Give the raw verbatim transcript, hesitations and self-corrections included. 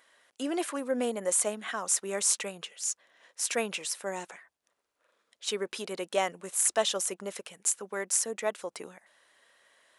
Even if we remain in the same house, we are strangers, strangers forever." She repeated again with special significance the words so dreadful to her.